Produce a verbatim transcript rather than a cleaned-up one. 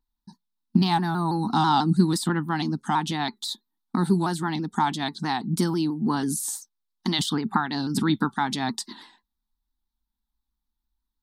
Nano, um, who was sort of running the project, or who was running the project that Dilly was initially a part of, the Reaper project,